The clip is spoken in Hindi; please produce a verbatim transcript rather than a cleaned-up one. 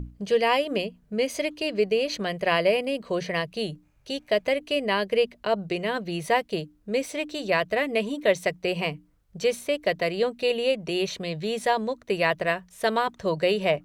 जुलाई में मिस्र के विदेश मंत्रालय ने घोषणा की कि कतर के नागरिक अब बिना वीज़ा के मिस्र की यात्रा नहीं कर सकते हैं, जिससे कतरियों के लिए देश में वीज़ा मुक्त यात्रा समाप्त हो गई है।